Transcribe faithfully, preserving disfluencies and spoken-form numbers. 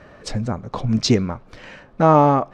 成长的空间嘛。那